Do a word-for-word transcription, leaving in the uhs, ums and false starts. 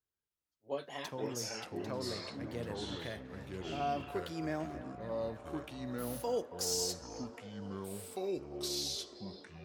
What happens? Totally, totally. I get it. Totally. Okay. I get it. Uh, quick okay. email. Uh, quick email. Folks. Uh, quick email. Folks.